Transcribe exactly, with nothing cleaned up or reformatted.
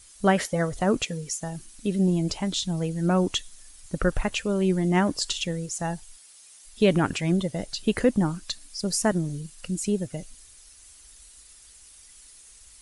life there without Teresa, even the intentionally remote, the perpetually renounced Teresa. He had not dreamed of it. He could not, so suddenly, conceive of it.